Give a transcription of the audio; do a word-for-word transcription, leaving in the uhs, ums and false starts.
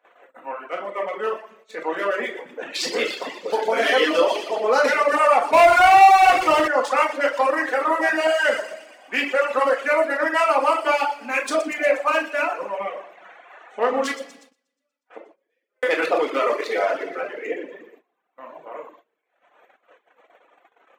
¿Cómo está, Mateo? Se podría venir. Sí. Por ejemplo, como la... ¡Pero que la fuera! ¡Antonio Sánchez, corrige Rodríguez! Dice el colegiado que venga a la banda. Nacho pide falta. No, no, no. Fue muy... Que no está muy claro que sea el año que viene. No, no, claro.